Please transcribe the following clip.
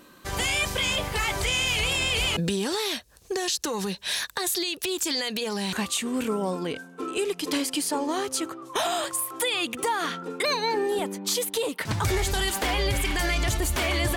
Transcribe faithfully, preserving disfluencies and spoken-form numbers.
Ты приходи! Белое? Да что вы, ослепительно белое. Хочу роллы. Или китайский салатик. О, стейк, да! Нет, чизкейк. Окна, шторы в стеле, всегда найдешь ты в стеле.